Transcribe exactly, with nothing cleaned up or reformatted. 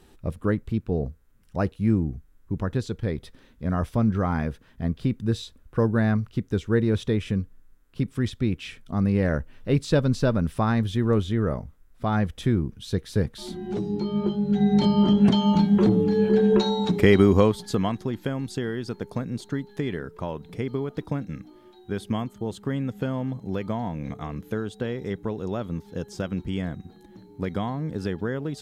of great people like you who participate in our fund drive and keep this program, keep this radio station, keep free speech on the air. eight seven seven, five hundred, five two six six. K B O O hosts a monthly film series at the Clinton Street Theater called K B O O at the Clinton. This month, we'll screen the film Le Gong on Thursday, April eleventh at seven p.m. Le Gong is a rarely